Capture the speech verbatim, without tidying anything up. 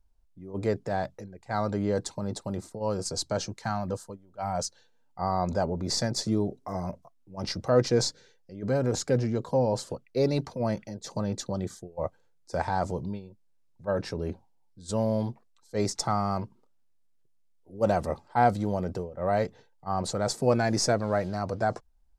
You will get that in the calendar year twenty twenty-four. There's a special calendar for you guys um, that will be sent to you uh, once you purchase. And you'll be able to schedule your calls for any point in twenty twenty-four to have with me virtually. Zoom, FaceTime, whatever, however you want to do it, all right? Um, so that's four ninety-seven right now, but that